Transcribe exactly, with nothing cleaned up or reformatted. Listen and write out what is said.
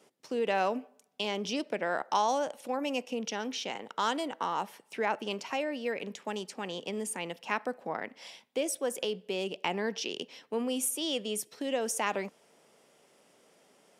Pluto, and Jupiter all forming a conjunction on and off throughout the entire year in twenty twenty in the sign of Capricorn. This was a big energy. When we see these Pluto-Saturn